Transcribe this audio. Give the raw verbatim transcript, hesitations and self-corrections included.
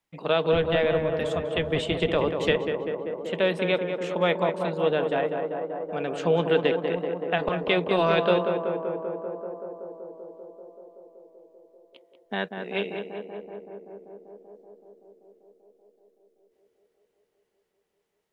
ঘোরাঘুরির জায়গার মধ্যে সবচেয়ে বেশি যেটা হচ্ছে সেটা হচ্ছে কি সবাই কক্সবাজার যায় মানে সমুদ্র দেখতে। এখন কেউ কেউ হয়তো হ্যাঁ, এ-